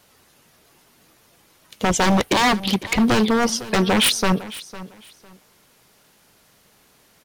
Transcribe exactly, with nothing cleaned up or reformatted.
Da seine Ehe blieb kinderlos, erlosch sein